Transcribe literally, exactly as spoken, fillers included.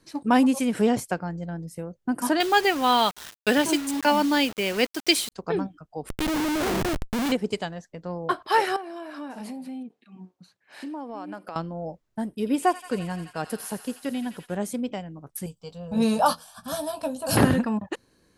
そっか。毎日に増やした感じなんですよ。なんかそあ、れまではブラシ使わうんうんないでウェットティッシュとかうん。なんかこう袋のものに指で拭いてたんですけど、あ、はいはいはいはい。あ、全然いいと思います。今はなんかあのなん指サックになんかちょっと先っちょになんかブラシみたいなのがついてる。えー、あ、あ、なんか見たことあるかも。